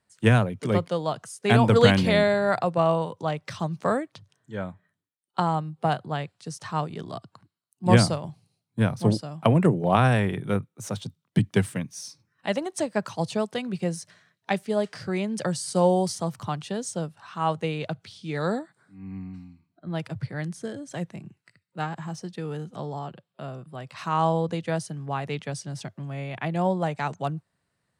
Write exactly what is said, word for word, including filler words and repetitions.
Yeah, like about like the looks. They don't the really branding. care about like comfort. Yeah. Um, but like just how you look. More yeah. so. Yeah. So, so I wonder why that's such a big difference. I think it's like a cultural thing because I feel like Koreans are so self-conscious of how they appear mm. and like appearances. I think that has to do with a lot of like how they dress and why they dress in a certain way. I know like at one